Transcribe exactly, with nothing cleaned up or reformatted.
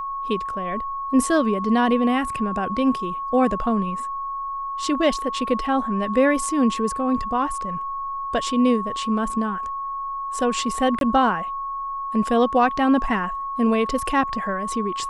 he declared, and Sylvia did not even ask him about Dinky or the ponies. She wished that she could tell him that very soon she was going to Boston, but she knew that she must not. So she said goodbye, and Philip walked down the path and waved his cap to her as he reached the